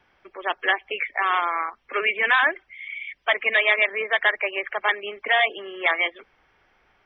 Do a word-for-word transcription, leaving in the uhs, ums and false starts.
posar plàstics eh, provisionals perquè no hi hagués risc de que caigués cap endintre i hi hagués